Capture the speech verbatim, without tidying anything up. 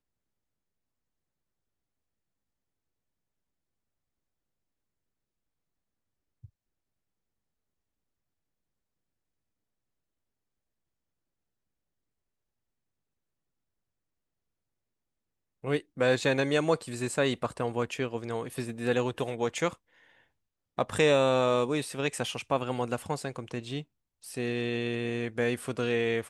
Oui, bah, j'ai un ami à moi qui faisait ça, il partait en voiture, revenait en- il faisait des allers-retours en voiture. Après, euh, oui, c'est vrai que ça change pas vraiment de la France, hein, comme tu as dit. C'est, ben, il faudrait,